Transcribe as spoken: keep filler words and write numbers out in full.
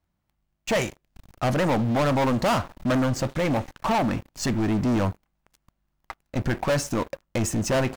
Cioè, avremo buona volontà, ma non sapremo come seguire Dio. E per questo è essenziale